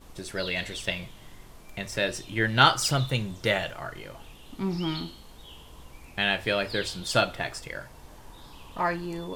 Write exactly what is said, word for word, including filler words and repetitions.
which is really interesting, and says, "You're not something dead, are you?" Mm-hmm. And I feel like there's some subtext here. Are you